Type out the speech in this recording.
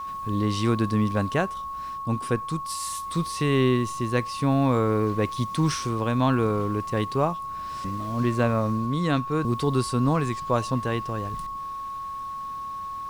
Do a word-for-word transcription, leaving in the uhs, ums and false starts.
les J O de deux mille vingt-quatre. Donc, en fait, toutes, toutes ces, ces actions euh, bah, qui touchent vraiment le, le territoire, on les a mis un peu autour de ce nom, les explorations territoriales.